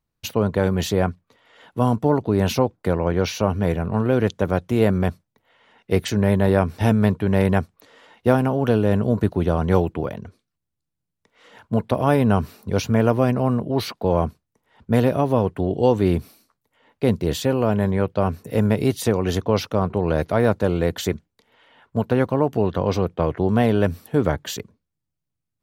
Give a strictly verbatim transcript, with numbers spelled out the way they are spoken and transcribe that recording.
vastoinkäymisiä, vaan polkujen sokkeloa, jossa meidän on löydettävä tiemme, eksyneinä ja hämmentyneinä ja aina uudelleen umpikujaan joutuen. Mutta aina, jos meillä vain on uskoa, meille avautuu ovi, kenties sellainen, jota emme itse olisi koskaan tulleet ajatelleeksi, mutta joka lopulta osoittautuu meille hyväksi.